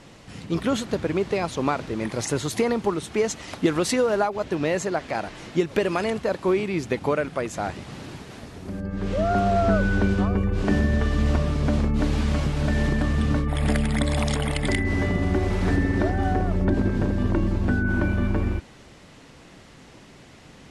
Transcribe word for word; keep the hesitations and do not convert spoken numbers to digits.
Incluso te permiten asomarte mientras te sostienen por los pies y el rocío del agua te humedece la cara y el permanente arco iris decora el paisaje.